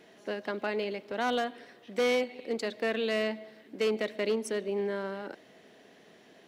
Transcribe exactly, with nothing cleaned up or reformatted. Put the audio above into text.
campanie electorală de încercările de interferință din